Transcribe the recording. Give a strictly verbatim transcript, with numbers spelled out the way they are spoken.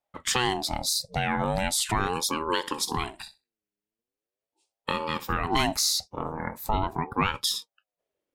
changes, they are only as strong as their weakest link. And if our links are full of regret,